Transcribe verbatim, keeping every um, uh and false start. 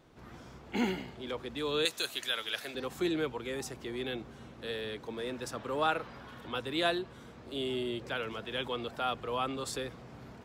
Y el objetivo de esto es que, claro, que la gente no filme, porque hay veces que vienen eh, comediantes a probar material y, claro, el material cuando está probándose